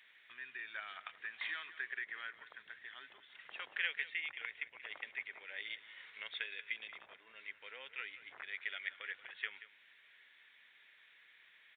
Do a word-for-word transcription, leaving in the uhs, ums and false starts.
de la abstención, ¿usted cree que va a haber porcentajes altos? Yo creo que sí, creo que sí, porque hay gente que por ahí no se define ni por uno ni por otro y, y cree que la mejor expresión